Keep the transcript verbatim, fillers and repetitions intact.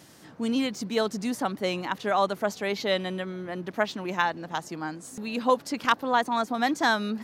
We needed to be able to do something after all the frustration and, um, and depression we had in the past few months. We hope to capitalize on this momentum